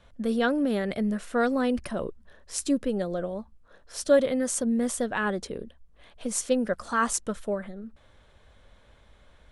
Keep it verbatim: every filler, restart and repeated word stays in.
The young man in the fur-lined coat, stooping a little, stood in a submissive attitude, his finger clasped before him.